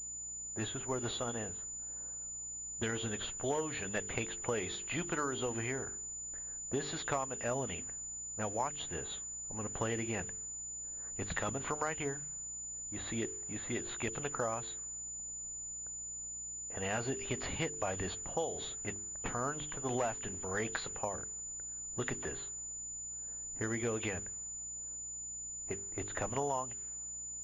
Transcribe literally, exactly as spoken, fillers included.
This is where the sun is. There's an explosion that takes place. Jupiter is over here. This is Comet Elenin. Now watch this. I'm going to play it again. It's coming from right here. You see it, you see it skipping across. And as it gets hit by this pulse, it turns to the left and breaks apart. Look at this. Here we go again. It, it's coming along.